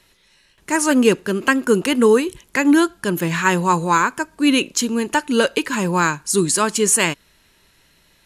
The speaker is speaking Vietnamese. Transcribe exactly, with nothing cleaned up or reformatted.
Các doanh nghiệp cần tăng cường kết nối, các nước cần phải hài hòa hóa các quy định trên nguyên tắc lợi ích hài hòa, rủi ro chia sẻ.